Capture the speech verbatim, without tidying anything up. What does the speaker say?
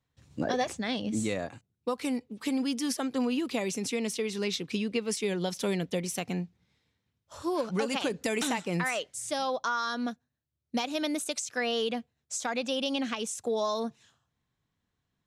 Like, oh, that's nice. Yeah. Well, can can we do something with you, Carrie? Since you're in a serious relationship, can you give us your love story in a thirty second? Ooh, really okay. quick, thirty seconds. All right. So, um, met him in the sixth grade. Started dating in high school.